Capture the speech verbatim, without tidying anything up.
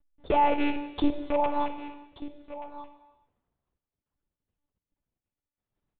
Chiedi chi sono, chi sono.